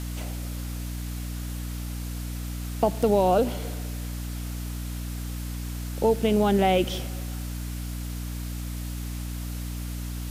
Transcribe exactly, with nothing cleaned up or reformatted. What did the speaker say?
up the wall, opening one leg,